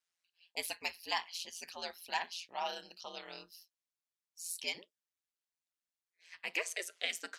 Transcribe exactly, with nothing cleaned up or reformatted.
It's like my flesh. It's the colour of flesh rather than the colour of skin. I guess it's it's the